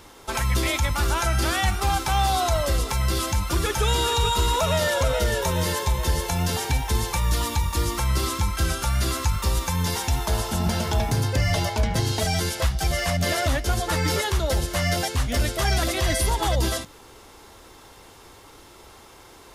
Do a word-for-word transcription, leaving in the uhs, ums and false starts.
Para que me que pasaron traer roto. Ya nos estamos despidiendo. Y recuerda quiénes somos.